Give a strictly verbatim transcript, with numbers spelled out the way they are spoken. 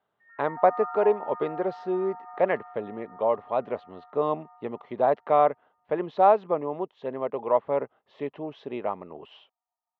اَمہِ پتہٕ کٔر أمۍ اُپیندرَس سۭتۍ کننڑ فلمہِ گاڈ فادرَس منٛز کٲم، ییٚمیُک ہدایت کار فلم ساز بنٛیوٚومُت سنیماٹوگرافر سیتھو سری رامن اوس۔